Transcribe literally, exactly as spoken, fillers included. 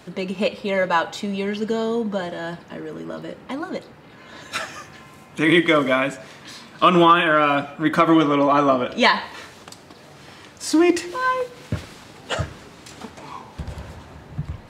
A big hit here about two years ago, but uh, I really love it. I love it. There you go, guys. Unwind or uh, recover with a little. I love it. Yeah. Sweet. Bye.